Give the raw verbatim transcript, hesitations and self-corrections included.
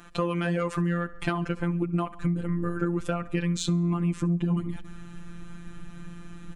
Ptolemy from your account of him would not commit a murder without getting some money from doing it.